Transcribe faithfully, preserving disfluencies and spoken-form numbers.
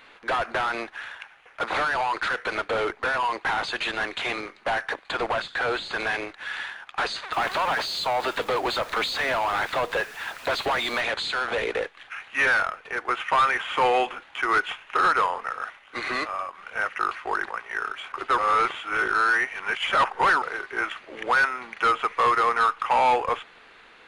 got done a very long trip in the boat, very long passage, and then came back to the West Coast, and then I, I thought I saw that the boat was up for sale, and I thought that that's why you may have surveyed it. Yeah, it was finally sold to its third owner. Mm-hmm. um, after forty-one years. The was there in the shower is when does a boat owner call a